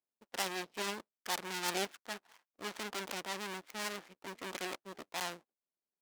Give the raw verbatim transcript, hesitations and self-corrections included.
tradición carnavalesca no se encontrará demasiada resistencia entre los invitados.